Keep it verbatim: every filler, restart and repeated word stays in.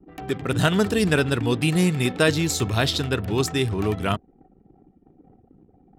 ਤੇ ਪ੍ਰਧਾਨ ਮੰਤਰੀ ਨਰਿੰਦਰ ਮੋਦੀ ਨੇ ਨੇਤਾਜੀ ਸੁਭਾਸ਼ ਚੰਦਰ ਬੋਸ ਦੇ ਹੋਲੋਗ੍ਰਾਮ